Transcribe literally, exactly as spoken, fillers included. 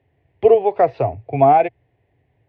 provocação, com uma área